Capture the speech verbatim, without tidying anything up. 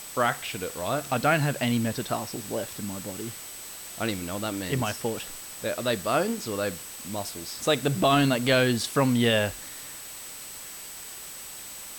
fractured it, right? I don't have any metatarsals left in my body. I don't even know what that means. In my foot. They're, are they bones or are they muscles? It's like the bone that goes from your